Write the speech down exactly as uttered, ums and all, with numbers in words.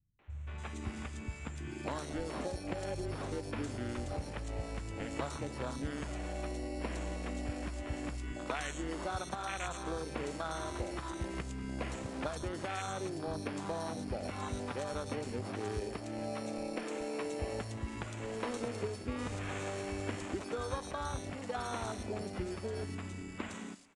Onde você quer ser feliz, enquanto te amigo vai desarmar a flor queimada, vai beijar o homem bomba, quero adormecer. Tudo que eu fiz, estou a partilhar contigo.